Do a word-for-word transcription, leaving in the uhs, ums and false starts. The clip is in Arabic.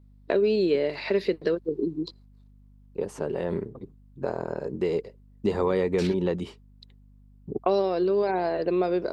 قوي حرف الدوائر الإيدي. يا سلام. ده دي دي هواية جميلة دي. اه اللي هو لما بيبقى